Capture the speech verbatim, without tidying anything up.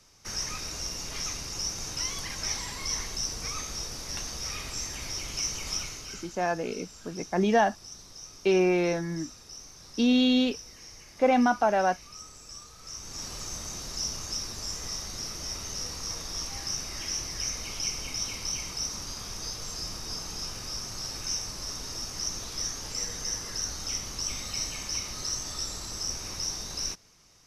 sí sea de, pues, de calidad. Eh, y crema para batir.